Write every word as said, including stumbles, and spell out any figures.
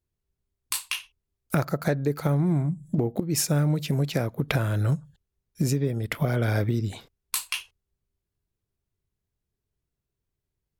Akakadde kamu bw'okubisaamu kimu kyakutaano ziba emitwalo abiri.